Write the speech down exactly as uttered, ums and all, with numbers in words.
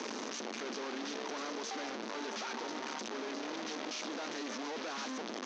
شما فداری میکنم واسه مهمونای فدام. گلای میون گوش میدن حیوونا به حرفا.